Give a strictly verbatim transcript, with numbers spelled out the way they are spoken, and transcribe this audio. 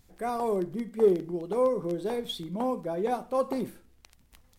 Carole Dupier Bourdeau, Joseph Simon Gaillard Tentif.